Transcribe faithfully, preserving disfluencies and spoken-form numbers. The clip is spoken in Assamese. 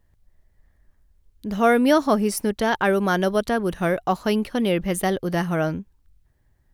ধৰ্মীয় সহিষ্ণুতা আৰু মানৱতাবোধৰ অসংখ্য নিৰ্ভেজাল উদাহৰণ